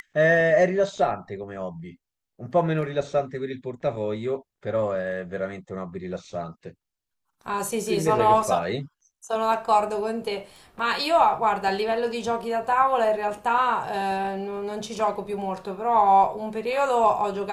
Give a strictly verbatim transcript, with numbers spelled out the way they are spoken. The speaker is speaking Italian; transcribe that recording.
È, è rilassante come hobby, un po' meno rilassante per il portafoglio, però è veramente un hobby rilassante. Ah, sì, Tu sì, invece che sono, so- fai? sono d'accordo con te. Ma io, guarda, a livello di giochi da tavola in realtà eh, non, non ci gioco più molto, però un periodo ho giocato